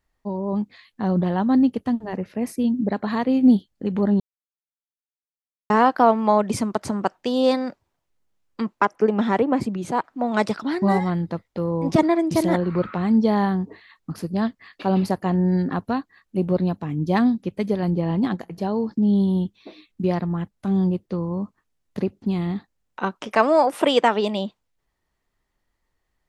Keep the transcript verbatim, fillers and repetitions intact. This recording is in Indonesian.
Oh, ah, udah lama nih kita nggak refreshing. Berapa hari nih liburnya? Ya, kalau mau disempet-sempetin empat lima hari masih bisa. Mau ngajak kemana? Wah, mantap tuh. Bisa Rencana-rencana. libur panjang. Maksudnya kalau misalkan apa liburnya panjang, kita jalan-jalannya agak jauh nih, biar mateng gitu tripnya. Oke, kamu free tapi ini.